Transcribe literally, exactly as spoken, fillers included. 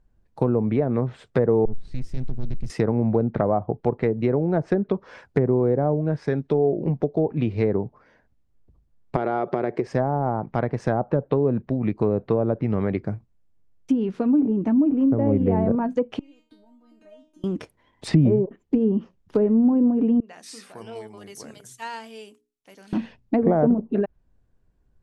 colombianos, pero sí siento pues, de que hicieron un buen trabajo, porque dieron un acento, pero era un acento un poco ligero para, para que sea, para que se adapte a todo el público de toda Latinoamérica. Sí, fue muy linda, muy Fue linda muy y linda. además de que tuvo un buen rating. Sí, Eh, sí, fue muy, muy linda, sus fue muy, muy valores, su buena. mensaje, pero no, me gustó Claro. mucho la